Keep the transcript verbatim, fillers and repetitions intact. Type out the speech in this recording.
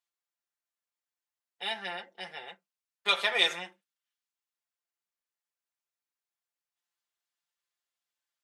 Uhum, uhum. Pior que é mesmo.